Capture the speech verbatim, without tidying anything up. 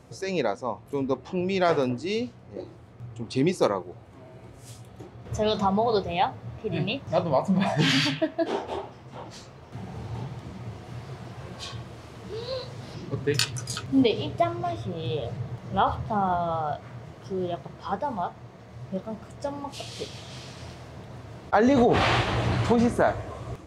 생이라서 좀 더 풍미라든지 좀 재밌어라고. 제가 다 먹어도 돼요? 피디님? 응, 나도 맛은 봐야지. 어때? 근데 이 짠맛이 랍스터 그 약간 바다맛? 약간 그 짠맛 같아. 알리고 토시살